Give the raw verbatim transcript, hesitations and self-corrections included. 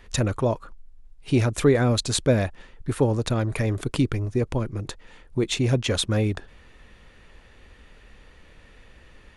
ten o'clock. He had three hours to spare before the time came for keeping the appointment, which he had just made.